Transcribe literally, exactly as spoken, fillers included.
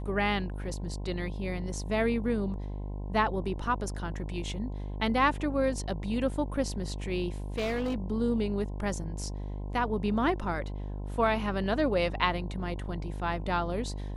grand Christmas dinner here in this very room. That will be Papa's contribution, and afterwards a beautiful Christmas tree fairly blooming with presents. That will be my part, for I have another way of adding to my twenty-five dollars,